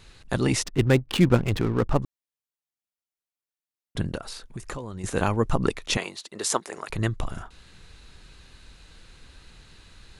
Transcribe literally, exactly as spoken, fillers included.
At least it made Cuba into a republic, and us, with colonies that our republic changed into something like an empire.